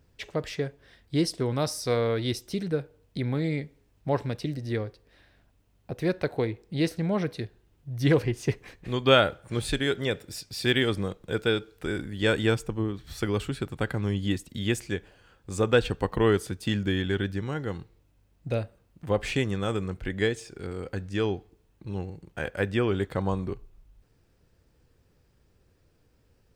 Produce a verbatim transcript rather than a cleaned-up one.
вообще, если у нас э, есть тильда, и мы можем на тильде делать? Ответ такой: если можете, делайте. Ну да, ну серьезно, нет, серьезно, это, это я, я с тобой соглашусь, это так оно и есть. И если задача покроется тильдой или редимагом, да, вообще не надо напрягать э, отдел, ну, отдел или команду.